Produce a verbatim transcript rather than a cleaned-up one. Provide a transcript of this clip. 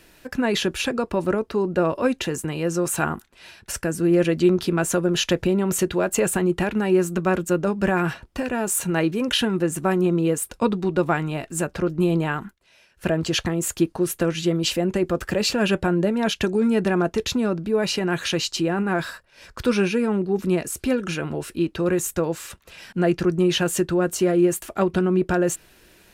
jak najszybszego powrotu do ojczyzny Jezusa. Wskazuje, że dzięki masowym szczepieniom sytuacja sanitarna jest bardzo dobra. Teraz największym wyzwaniem jest odbudowanie zatrudnienia. Franciszkański kustosz Ziemi Świętej podkreśla, że pandemia szczególnie dramatycznie odbiła się na chrześcijanach, którzy żyją głównie z pielgrzymów i turystów. Najtrudniejsza sytuacja jest w autonomii Palestyny.